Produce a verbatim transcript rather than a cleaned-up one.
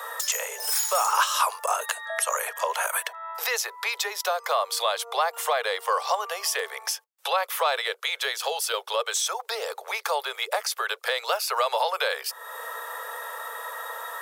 Jane. Ah, humbug. Sorry, old habit. Visit bjs.com slash Black Friday for holiday savings. Black Friday at B J's Wholesale Club is so big, we called in the expert at paying less around the holidays.